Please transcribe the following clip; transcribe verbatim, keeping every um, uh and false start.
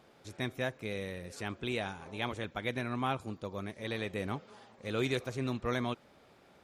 Asistencias que se amplía, digamos, el paquete normal junto con el L T, ¿no? El oído está siendo un problema